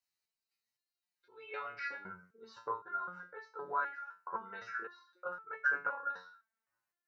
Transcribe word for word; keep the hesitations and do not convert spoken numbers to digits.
Leontine is spoken of as the wife or mistress of Metrodorus.